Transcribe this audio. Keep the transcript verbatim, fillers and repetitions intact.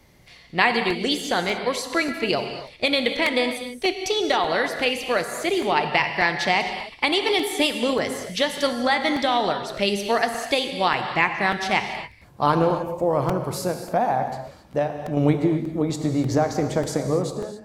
Neither do Lee's Summit or Springfield. In Independence, fifteen dollars pays for a citywide background check, and even in Saint Louis, just eleven dollars pays for a statewide background check. I know for one hundred percent fact that when we do, we used to do the exact same check Saint Louis did.